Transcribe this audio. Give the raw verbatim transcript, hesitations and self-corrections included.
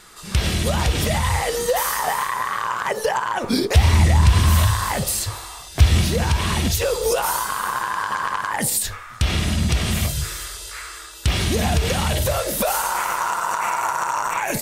You're not the